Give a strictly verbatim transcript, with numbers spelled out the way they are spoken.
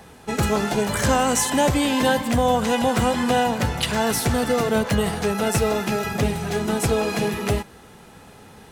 خصم نبیند ماه محمد، کس ندارد مهر مظاهر، مهر مظاهر.